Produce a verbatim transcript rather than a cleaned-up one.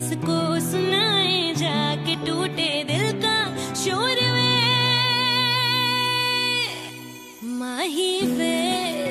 को सुनाए जाके टूटे दिल का शोर वे माही वे।